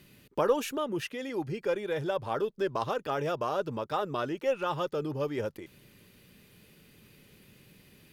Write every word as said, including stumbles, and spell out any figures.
પડોશમાં મુશ્કેલી ઊભી કરી રહેલા ભાડૂતને બહાર કાઢ્યા બાદ મકાન માલિકે રાહત અનુભવી હતી.